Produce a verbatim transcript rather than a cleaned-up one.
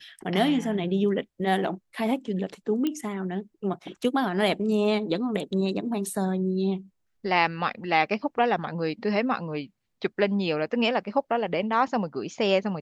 Mà nếu à. như sau này đi du lịch lộn khai thác du lịch thì tôi không biết sao nữa, nhưng mà trước mắt là nó đẹp nha, vẫn còn đẹp nha, vẫn hoang sơ nha. Là mọi là cái khúc đó là mọi người tôi thấy mọi người chụp lên nhiều, là tức nghĩa là cái khúc đó là đến đó xong rồi gửi xe xong rồi